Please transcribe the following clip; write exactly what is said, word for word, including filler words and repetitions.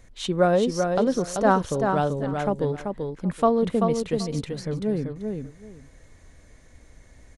She rose, she rose a little startled, a little startled rather than rather troubled, than troubled, and followed and her followed mistress, her mistress into her room. Into her room.